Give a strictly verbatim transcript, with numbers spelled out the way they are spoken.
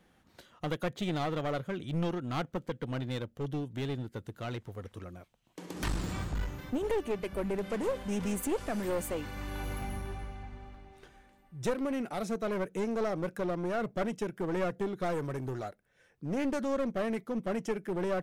அந்த கட்சியின் ஆதரவாளர்கள் இன்னொரு நாற்பத்தெட்டு மணி நேர பொது வேலைநிறுத்தத்துக்கு அழைப்பு விடுத்துள்ளனர். நீங்கள் கேட்டுக்கொண்டிருப்பது பிபிசி தமிழோசை. ஜெர்மனியின் அரசு தலைவர் ஏங்கலா மெர்க்கல் அம்மையார் பனிச்சறுக்கு விளையாட்டில் காயமடைந்துள்ளார். நீண்ட தூரம் பயணிக்கும் பனிச்சறுக்கு விளையாட்டு